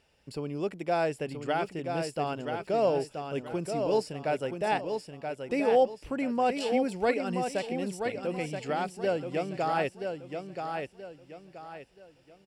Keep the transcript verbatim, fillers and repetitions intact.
So when you look at the guys that so he drafted, guys missed on, and let go, like Quincy Wilson and guys like that, they all pretty much, he was right on his second instinct. Okay, he drafted a young guy.